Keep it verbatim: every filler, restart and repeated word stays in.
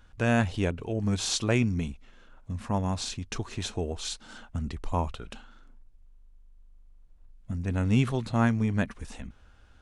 There he had almost slain me, and from us he took his horse and departed. And in an evil time we met with him.